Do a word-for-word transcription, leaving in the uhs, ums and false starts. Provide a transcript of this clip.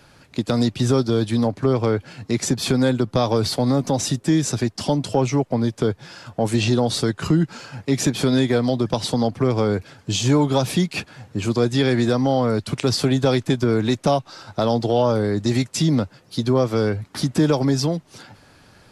qui est un épisode d'une ampleur exceptionnelle de par son intensité. Ça fait trente-trois jours qu'on est en vigilance crue, exceptionnel également de par son ampleur géographique. Et je voudrais dire évidemment toute la solidarité de l'État à l'endroit des victimes qui doivent quitter leur maison.